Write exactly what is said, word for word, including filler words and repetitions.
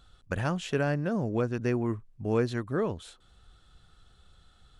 But how should I know whether they were boys or girls?